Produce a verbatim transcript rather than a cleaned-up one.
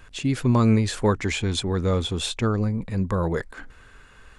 Chief among these fortresses were those of Stirling and Berwick.